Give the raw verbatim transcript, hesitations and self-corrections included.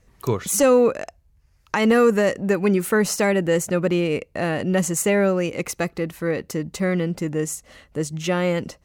Of course. So I know that, that when you first started this, nobody uh, necessarily expected for it to turn into this this giant